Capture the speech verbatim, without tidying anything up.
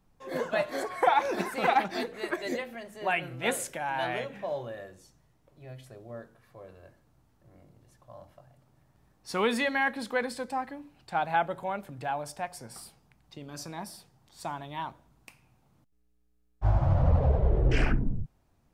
But see, but the, the difference is like the, this guy. The loophole is you actually work for the. I mean, you're disqualified. So is he America's greatest otaku? Todd Habercorn from Dallas, Texas. Team S N S signing out.